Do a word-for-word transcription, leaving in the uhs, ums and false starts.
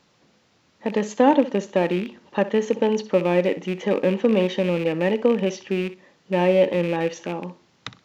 At the start of the study, participants provided detailed information on their medical history, diet, and lifestyle.